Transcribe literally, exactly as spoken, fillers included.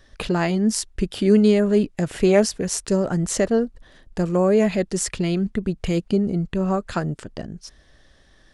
Client's pecuniary affairs were still unsettled. The lawyer had disclaimed to be taken into her confidence.